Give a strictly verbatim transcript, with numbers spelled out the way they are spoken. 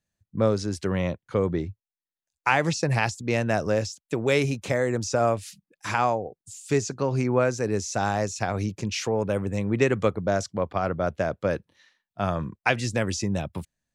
Moses, Durant, Kobe. Iverson has to be on that list. The way he carried himself, how physical he was at his size, how he controlled everything. We did a Book of Basketball pod about that, but um, I've just never seen that before.